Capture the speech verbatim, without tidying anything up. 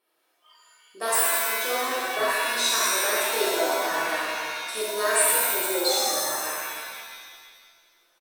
بسیجان وقتی شهادت پیدا کردند که نزد پزشک بروند.